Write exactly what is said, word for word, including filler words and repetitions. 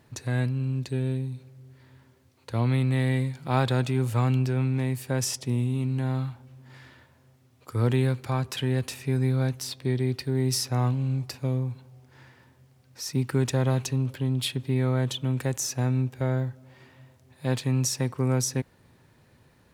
Dende Domine ad adiuvandum me festina, Gloria Patri et Filio et Spiritui Sancto, sicut erat in principio et nunc et semper, et in saecula saeculorum.